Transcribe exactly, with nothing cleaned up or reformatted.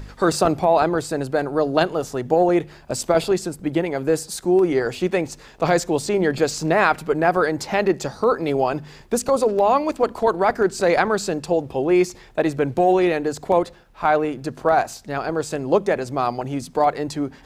Her son Paul Emerson has been relentlessly bullied, especially since the beginning of this school year. She thinks the high school senior just snapped but never intended to hurt anyone. This goes along with what court records say Emerson told police, that he's been bullied and is, quote, highly depressed. Now, Emerson looked at his mom when he's brought into